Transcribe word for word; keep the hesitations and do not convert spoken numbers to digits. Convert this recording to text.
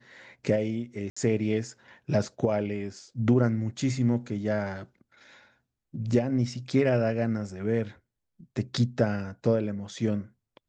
que hay eh, series las cuales duran muchísimo, que ya, ya ni siquiera da ganas de ver, te quita toda la emoción.